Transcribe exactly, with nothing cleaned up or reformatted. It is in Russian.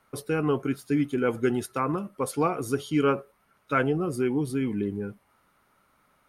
Постоянного представителя Афганистана посла Захира Танина за его заявление.